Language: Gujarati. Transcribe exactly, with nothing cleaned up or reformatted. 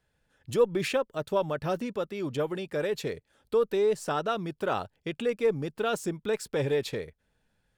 જો બિશપ અથવા મઠાધિપતિ ઉજવણી કરે છે, તો તે સાદા મિત્રા એટલે કે મિત્રા સિમ્પ્લેક્સ પહેરે છે.